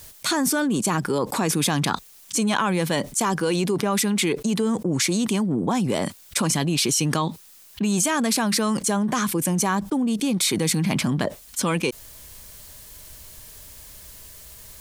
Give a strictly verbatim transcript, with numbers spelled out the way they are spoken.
碳酸锂价格快速上涨，今年二月份价格一度飙升至一吨五十一点五万元，创下历史新高。锂价的上升将大幅增加动力电池的生产成本，从而给